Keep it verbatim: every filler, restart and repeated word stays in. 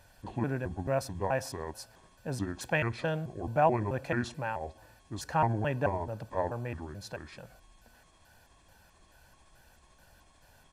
included in progressive isotopes, is the expansion or beveling of the case mantle is commonly done at the powder metering station.